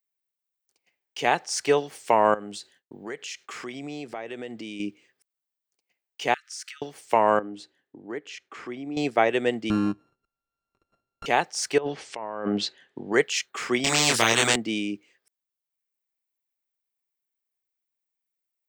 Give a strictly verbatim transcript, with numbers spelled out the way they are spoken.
Catskill Farms rich creamy vitamin D Catskill Farms rich creamy vitamin D Catskill Farms rich creamy vitamin D